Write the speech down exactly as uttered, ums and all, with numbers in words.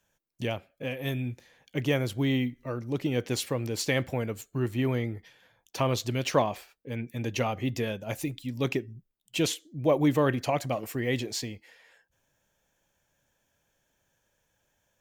Yeah. And again, as we are looking at this from the standpoint of reviewing Thomas Dimitroff and, and the job he did, I think you look at just what we've already talked about in free agency.